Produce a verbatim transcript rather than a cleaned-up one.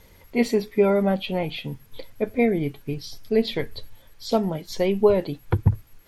This is pure imagination, a period piece, literate, some might say wordy.